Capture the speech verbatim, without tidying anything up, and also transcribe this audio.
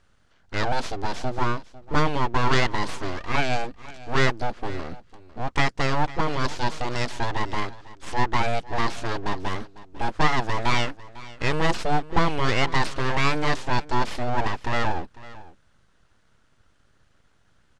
Ame sugbɔsugbe kple amegbe wɔɖe se eye wɔɖuƒe. Wo katã wokpɔ mɔsese na sɔɖeɖe, sɔɖewo kple sɔgbegbe. Teƒe evelia, ame siwo kpɔ mɔ eɖe se la nye sɔtɔ siwo le klalo.